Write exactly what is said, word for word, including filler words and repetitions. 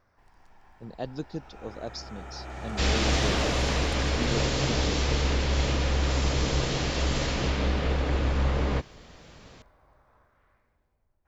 An advocate of abstinence and moral liberty, he was a teacher.